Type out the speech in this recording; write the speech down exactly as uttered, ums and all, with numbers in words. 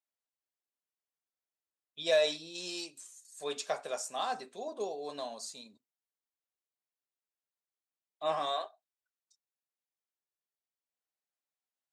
E aí, foi de carteira assinada e tudo, ou não, assim? Aham.